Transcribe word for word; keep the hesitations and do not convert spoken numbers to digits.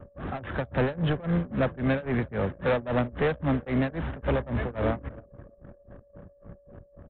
Els castellans juguen la primera divisió, però el davanter es manté inèdit tota la temporada.